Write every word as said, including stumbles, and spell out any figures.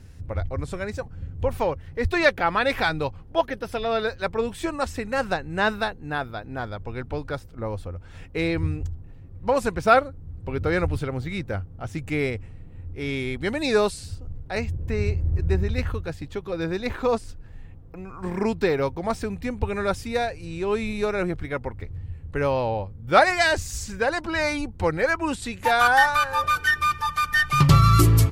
Para, o nos organizamos. Por favor, estoy acá manejando. Vos que estás al lado de la, la producción no hace nada, nada, nada, nada. Porque el podcast lo hago solo. Eh, vamos a empezar, porque todavía no puse la musiquita. Así que, eh, bienvenidos a este, desde lejos, casi choco, desde lejos, rutero. Como hace un tiempo que no lo hacía y hoy ahora les voy a explicar por qué. Pero, dale gas, dale play, poné la música.